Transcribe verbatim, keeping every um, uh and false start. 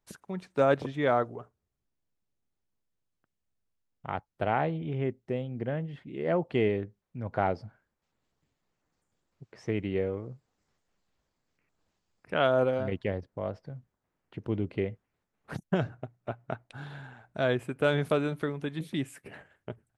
quantidade de água. Atrai e retém grandes. É o que, no caso? O que seria o- Cara, meio que a resposta? Tipo do quê? aí você tá me fazendo pergunta difícil, cara.